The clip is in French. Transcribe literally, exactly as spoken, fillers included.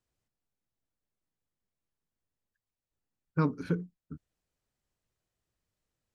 faire-